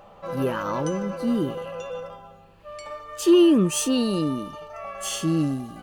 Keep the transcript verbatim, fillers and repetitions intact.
摇曳，竟夕起